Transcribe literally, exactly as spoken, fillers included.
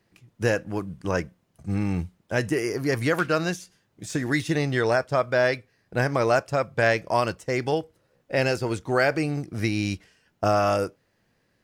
that would like, mm, I did, have you ever done this? So you're reaching into your laptop bag, and I had my laptop bag on a table, and as I was grabbing the uh,